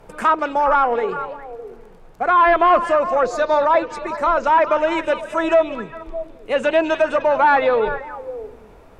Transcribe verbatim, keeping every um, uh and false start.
common morality. But I am also for civil rights because I believe that freedom is an indivisible value.